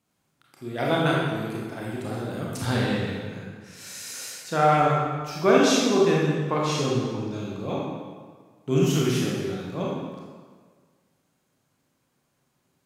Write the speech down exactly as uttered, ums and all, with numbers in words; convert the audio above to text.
그 야간학 뭐 이렇게 다니기도 하잖아요. 아, 예. 자, 주관식으로 된 입학 시험을 본다는 거, 논술 시험이라는 거.